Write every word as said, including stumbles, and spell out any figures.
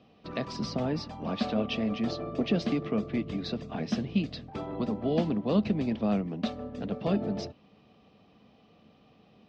Exercise, lifestyle changes, or just the appropriate use of ice and heat. With a warm and welcoming environment and appointments